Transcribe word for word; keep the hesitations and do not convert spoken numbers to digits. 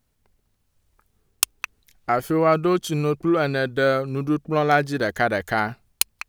Afi woaɖo tsinokplu ene ɖe nuɖukplɔ la dzi ɖekaɖeka.